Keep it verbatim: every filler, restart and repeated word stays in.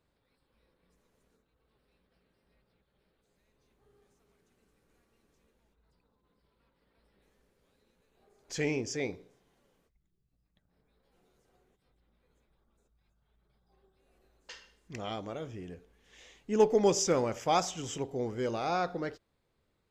Sim, sim. Ah, maravilha. E locomoção, é fácil de se locomover lá? Como é que